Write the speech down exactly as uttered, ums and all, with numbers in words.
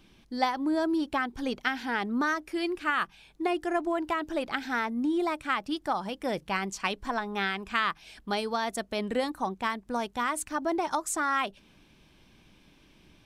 และเมื่อมีการผลิตอาหารมากขึ้นค่ะในกระบวนการผลิตอาหารนี่แหละค่ะที่ก่อให้เกิดการใช้พลังงานค่ะไม่ว่าจะเป็นเรื่องของการปล่อยก๊าซคาร์บอนไดออกไซด์